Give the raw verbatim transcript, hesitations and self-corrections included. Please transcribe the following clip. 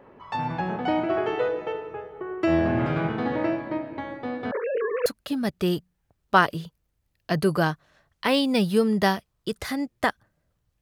ꯑꯗꯨꯛꯀꯤ ꯃꯇꯤꯛ ꯄꯥꯛꯏ ꯑꯗꯨꯒ ꯑꯩꯅ ꯌꯨꯝꯗ ꯏꯊꯟꯇ